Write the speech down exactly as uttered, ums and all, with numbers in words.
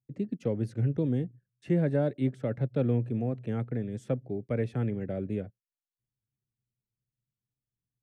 थी कि चौबीस घंटों में छह हज़ार एक सौ अठहत्तर लोगों की मौत के आंकड़े ने सबको परेशानी में डाल दिया।